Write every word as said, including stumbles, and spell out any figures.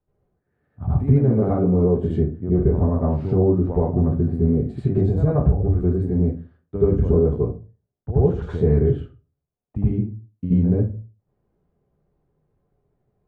Αυτή είναι η μεγάλη μου ερώτηση, η οποία θέλω να κάνω σε όλους που ακούν αυτή τη στιγμή και σε εσένα που ακούς αυτή τη στιγμή το επεισόδιο αυτό. Πώς ξέρεις τι είναι